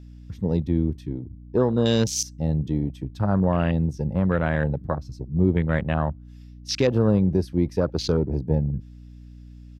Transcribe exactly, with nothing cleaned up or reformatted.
unfortunately, due to illness and due to timelines, and Amber and I are in the process of moving right now, scheduling this week's episode has been